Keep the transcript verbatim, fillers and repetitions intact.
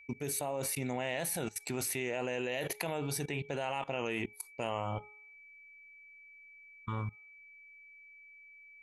o pessoal assim, não é essas que você, ela é elétrica, mas você tem que pedalar para ela ir. Pra... Ah.